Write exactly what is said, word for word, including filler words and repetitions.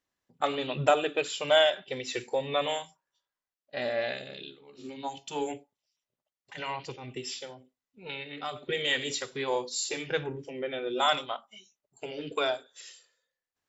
almeno dalle persone che mi circondano, eh, lo, lo noto e lo noto tantissimo. Mm, alcuni miei amici a cui ho sempre voluto un bene dell'anima, e comunque